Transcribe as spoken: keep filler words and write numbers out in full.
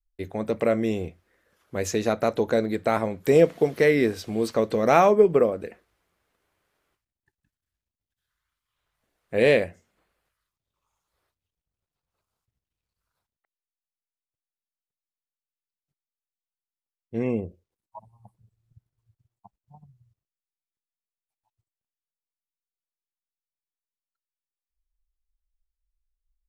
E conta pra mim, mas você já tá tocando guitarra há um tempo? Como que é isso? Música autoral, meu brother? É, hum,